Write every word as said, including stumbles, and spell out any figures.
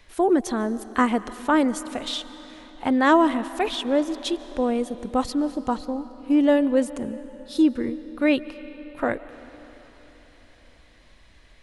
Former times I had the finest fish, and now I have fresh rosy-cheeked boys at the bottom of the bottle who learn wisdom, Hebrew, Greek, croak.